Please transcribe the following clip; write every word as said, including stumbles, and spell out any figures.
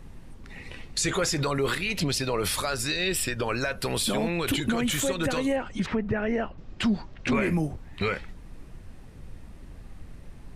C'est quoi? C'est dans le rythme, c'est dans le phrasé, c'est dans l'attention. Non, tout, tu, non, quand il, tu faut sens de derrière, temps... il faut être derrière tout, tous ouais. les mots. Ouais.